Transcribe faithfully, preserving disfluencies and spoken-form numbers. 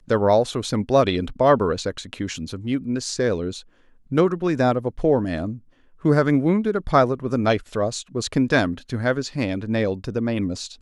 There were also some bloody and barbarous executions of mutinous sailors, notably that of a poor man, who, having wounded a pilot with a knife thrust, was condemned to have his hand nailed to the mainmast.